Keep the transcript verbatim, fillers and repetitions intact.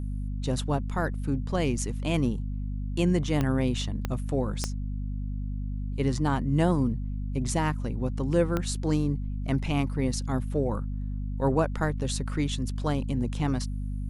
just what part food plays, if any, in the generation of force. It is not known exactly what the liver, spleen, and pancreas are for, or what part the secretions play in the chemistry